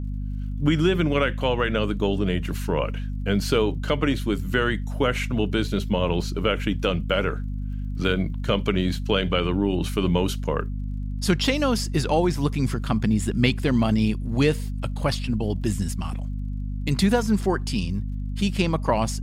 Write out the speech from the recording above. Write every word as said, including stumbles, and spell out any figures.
We live in what I call right now the golden age of fraud. And so companies with very questionable business models have actually done better than companies playing by the rules for the most part. So Chanos is always looking for companies that make their money with a questionable business model. In two thousand fourteen, he came across